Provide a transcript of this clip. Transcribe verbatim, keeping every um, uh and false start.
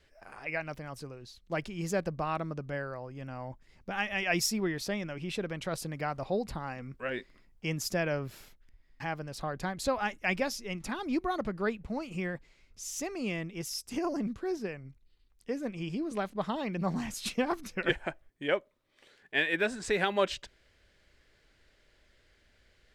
I got nothing else to lose. Like, he's at the bottom of the barrel, you know. But I, I, I see what you're saying, though. He should have been trusting in God the whole time. Right. Instead of having this hard time. So I, I guess, and Tom, you brought up a great point here. Simeon is still in prison, isn't he? He was left behind in the last chapter. Yeah. Yep. And it doesn't say how much... T-